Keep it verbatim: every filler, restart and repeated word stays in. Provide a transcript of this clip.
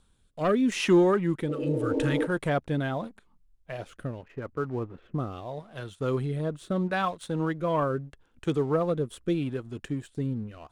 "Are you sure you can overtake her, Captain Alick?" asked Colonel Shepard, with a smile, as though he had some doubts in regard to the relative speed of the two steam yachts.